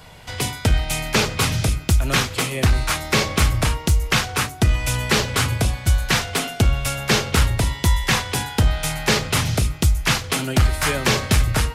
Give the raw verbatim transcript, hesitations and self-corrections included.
I know you can hear me. I know you can feel me.